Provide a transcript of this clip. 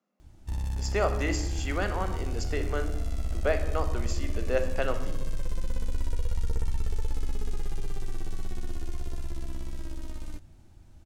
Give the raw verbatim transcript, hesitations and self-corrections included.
Instead of this, she went on in the statement to beg not to receive the death penalty.